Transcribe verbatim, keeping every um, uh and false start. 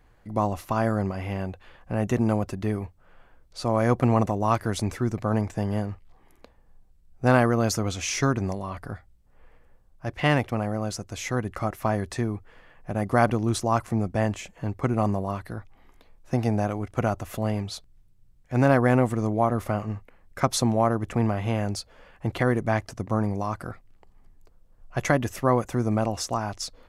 big ball of fire in my hand, and I didn't know what to do. So I opened one of the lockers and threw the burning thing in. Then I realized there was a shirt in the locker. I panicked when I realized that the shirt had caught fire too, and I grabbed a loose lock from the bench and put it on the locker, thinking that it would put out the flames. And then I ran over to the water fountain, cupped some water between my hands, and carried it back to the burning locker. I tried to throw it through the metal slats,